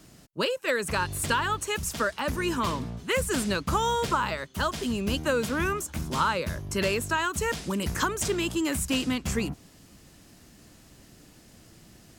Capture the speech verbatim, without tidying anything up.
Wayfair's got style tips for every home. This is Nicole Byer, helping you make those rooms flyer. Today's style tip, when it comes to making a statement, treat